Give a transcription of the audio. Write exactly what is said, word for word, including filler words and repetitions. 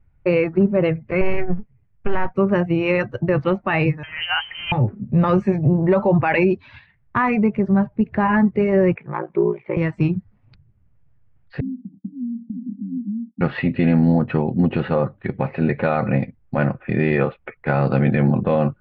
eh, diferentes platos así de, de otros países. No, no sé, lo comparo y, ay, de que es más picante, de que es más dulce y así. Sí, pero sí tiene mucho, mucho sabor, que pastel de carne, bueno, fideos, pescado también tiene un montón.